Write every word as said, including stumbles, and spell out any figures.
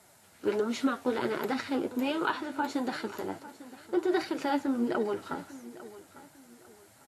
لأنه مش معقول أنا أدخل اثنين وأحذفه عشان أدخل ثلاثة. أنت دخل ثلاثة من الأول خلاص.